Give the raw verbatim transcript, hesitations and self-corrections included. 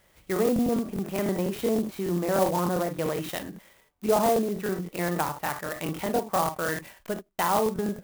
Uranium Contamination to Marijuana Regulation. The Ohio Newsroom's Aaron Gotsacker and Kendall Crawford put thousands